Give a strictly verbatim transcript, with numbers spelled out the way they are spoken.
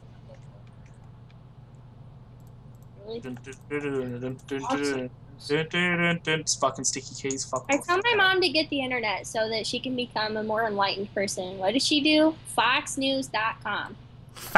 Really? It's fucking sticky keys. Fuck I tell my mom to get the internet so that she can become a more enlightened person. What does she do? fox news dot com.